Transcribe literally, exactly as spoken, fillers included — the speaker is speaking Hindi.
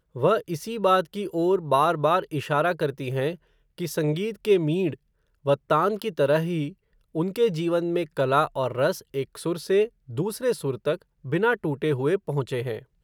वह इसी बात की ओर बार बार इशारा करती हैं, कि संगीत के मींड़, व तान की तरह ही, उनके जीवन में कला और रस, एक सुर से, दूसरे सुर तक, बिना टूटे हुए पहुँचे हैं